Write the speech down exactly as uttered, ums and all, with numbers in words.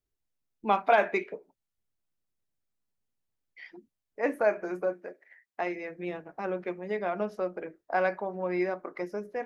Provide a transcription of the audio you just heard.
Más práctico. Exacto, exacto. Ay, Dios mío, no, a lo que hemos llegado nosotros, a la comodidad, porque eso es de